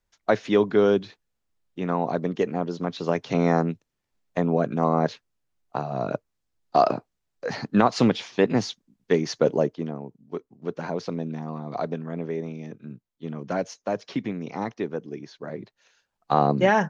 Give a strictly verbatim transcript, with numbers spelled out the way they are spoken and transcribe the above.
I feel good. You know, I've been getting out as much as I can and whatnot. Uh, uh, Not so much fitness based, but like, you know, with, with the house I'm in now, I've, I've been renovating it, and you know, that's that's keeping me active at least, right? Um, Yeah.